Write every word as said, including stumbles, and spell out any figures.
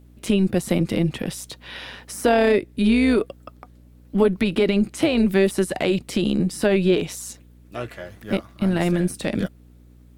ten percent interest. So you would be getting ten versus eighteen. So yes. Okay, yeah. In, in layman's term. Yeah.